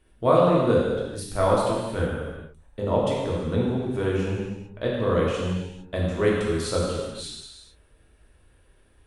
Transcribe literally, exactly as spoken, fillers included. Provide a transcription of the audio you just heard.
While he lived, his power stood firm, an object of mingled aversion, admiration, and dread to his subjects.